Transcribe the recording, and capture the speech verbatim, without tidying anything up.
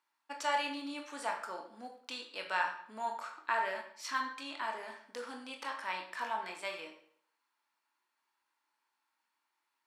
कचारिनीनि फुजाखौ मुक्ति एबा मोक्ष आरो शान्ति आरो दोहोननि थाखाय खालामनाय जायो।